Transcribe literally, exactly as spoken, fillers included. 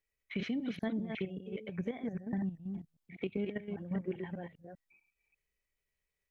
في فيلم الفن في أجزاء الزمن يعني تفتكري لك معلومات بالهبل.